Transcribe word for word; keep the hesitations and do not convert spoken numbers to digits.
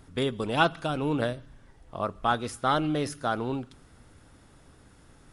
बेबुनियाद कानून है और पाकिस्तान में इस कानून